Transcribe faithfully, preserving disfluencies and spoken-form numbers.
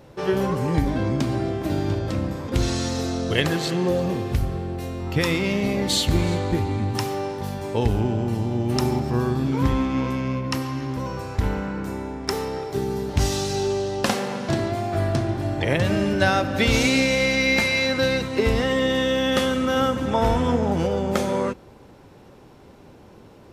When his love came sweeping over me, and I feel it in the morning.